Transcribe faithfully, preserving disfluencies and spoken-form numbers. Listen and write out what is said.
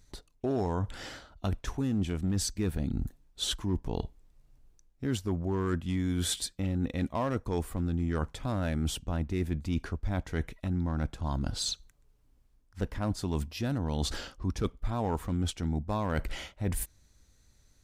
or a twinge of misgiving, scruple. Here's the word used in an article from the New York Times by David D. Kirkpatrick and Myrna Thomas. The Council of Generals, who took power from Mister Mubarak, had